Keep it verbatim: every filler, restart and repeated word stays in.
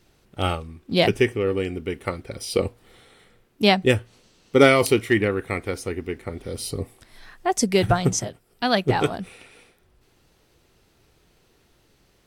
Um, yeah. Particularly in the big contests. So, yeah. Yeah. But I also treat every contest like a big contest. So that's a good mindset. I like that one.